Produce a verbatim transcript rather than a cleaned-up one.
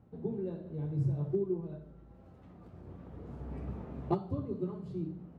جملة يعني سأقولها. أنطونيو جرامشي